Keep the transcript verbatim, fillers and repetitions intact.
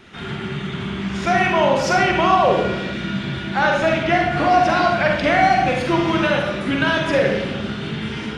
Same old, same old. As they get caught out again, it's Kukuna United.